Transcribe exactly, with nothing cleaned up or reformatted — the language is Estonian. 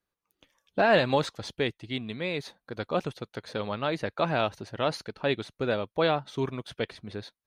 Lääne-Moskvas peeti kinni mees, keda kahtlustatakse oma naise kaheaastase rasket haigust põdeva poja surnuks peksmises.